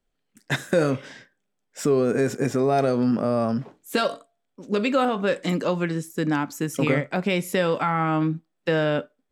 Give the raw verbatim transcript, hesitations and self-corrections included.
So it's it's a lot of them. Um, so let me go over and over the synopsis here. Okay, okay so um, the